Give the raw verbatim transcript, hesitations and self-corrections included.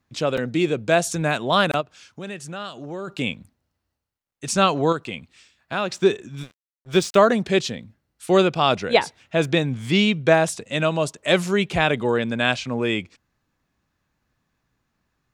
each other and be the best in that lineup when it's not working. It's not working. Alex, the the starting pitching for the Padres yeah. has been the best in almost every category in the National League